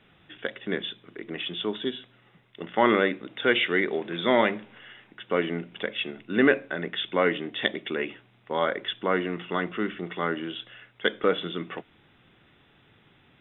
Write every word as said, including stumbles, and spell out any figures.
effectiveness of ignition sources, and finally the tertiary or design explosion protection. Limit an explosion technically by explosion flame-proof enclosures, protect persons and property.